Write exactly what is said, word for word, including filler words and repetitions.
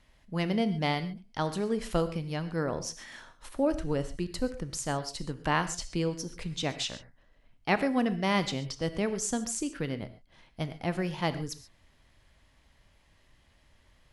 Women and men, elderly folk and young girls, forthwith betook themselves to the vast fields of conjecture. Everyone imagined that there was some secret in it, and every head was